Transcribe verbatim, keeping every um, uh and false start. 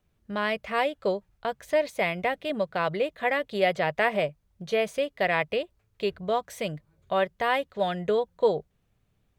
मॉय Thai को अक्सर सैंडा के मुकाबले खड़ा किया जाता है, जैसे कराटे, किकबॉक्सिंग और ताए क्वोन डो को।